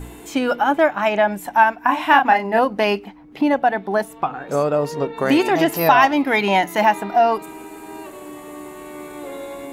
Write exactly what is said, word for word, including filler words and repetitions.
To other items, um, I have my No Bake Peanut Butter Bliss Bars. Oh, those look great. These are Thank just you. five ingredients. It has some oats,